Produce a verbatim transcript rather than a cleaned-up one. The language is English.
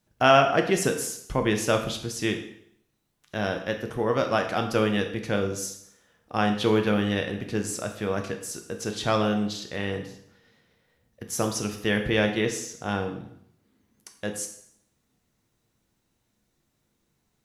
Uh, I guess it's probably a selfish pursuit uh, at the core of it. Like, I'm doing it because I enjoy doing it and because I feel like it's it's a challenge and it's some sort of therapy, I guess. Um, it's